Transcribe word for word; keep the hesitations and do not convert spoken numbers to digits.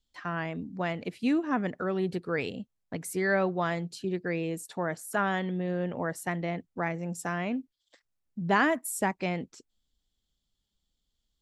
time when if you have an early degree, like zero, one, two degrees, Taurus sun, moon, or ascendant rising sign, that second